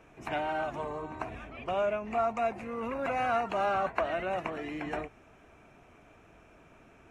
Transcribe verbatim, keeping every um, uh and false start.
हो बरम बाबा जुरा बा पर होइयो।